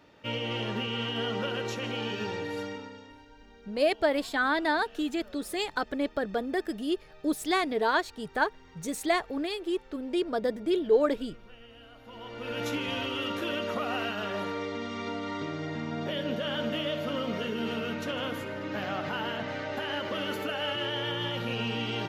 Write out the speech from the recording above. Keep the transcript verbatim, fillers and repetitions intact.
में परेशान आं की जे तुसें अपने प्रबंधक गी उसलै निराश कीता जिसलै उ'नें गी तुं'दी मदद दी लोड़ ही।